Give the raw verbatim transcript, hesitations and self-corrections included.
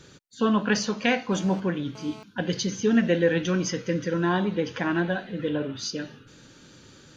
Sono pressoché cosmopoliti, ad eccezione delle regioni settentrionali del Canada e della Russia.